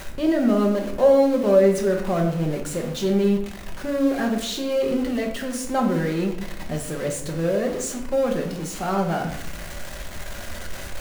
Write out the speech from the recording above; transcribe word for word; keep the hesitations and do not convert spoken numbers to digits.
In a moment all the boys were upon him except Jimmy, who, out of sheer intellectual snobbery, as the rest averred, supported his father.